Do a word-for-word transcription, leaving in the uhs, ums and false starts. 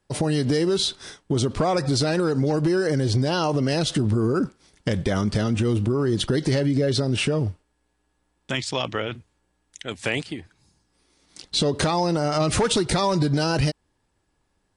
California Davis was a product designer at More Beer and is now the master brewer at Downtown Joe's Brewery. It's great to have you guys on the show. Thanks a lot, Brad. Oh, thank you. So, Colin, uh, unfortunately, Colin did not have